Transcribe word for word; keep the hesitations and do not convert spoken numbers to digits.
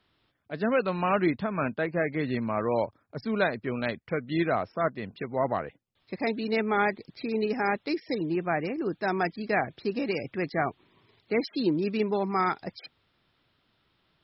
အကြမ်းဖက်သမားတွေထပ်မံတိုက်ခိုက်ခဲ့ချိန်မှာတော့အစုလိုက်အပြုံလိုက်ထွက်ပြေးတာစတင်ဖြစ်ပွားပါတယ်။ရခိုင်ပြည်နယ်မှာအခြေအနေဟာတိတ်ဆိတ်နေပါတယ်လို့တာမတ်ကြီးကဖြေခဲ့တဲ့အတွက်ကြောင့်လက်ရှိမြေပြင်ပေါ်မှာ